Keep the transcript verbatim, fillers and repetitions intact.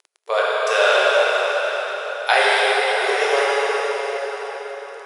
But, uh, I really like